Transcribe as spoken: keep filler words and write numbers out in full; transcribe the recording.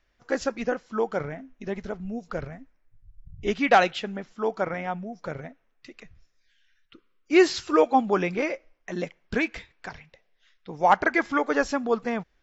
आपका सब इधर फ्लो कर रहे हैं, इधर की तरफ मूव कर रहे हैं, एक ही डायरेक्शन में फ्लो कर रहे हैं या मूव कर रहे हैं, ठीक है। तो इस फ्लो को हम बोलेंगे इलेक्ट्रिक करंट। तो वाटर के फ्लो को जैसे हम बोलते हैं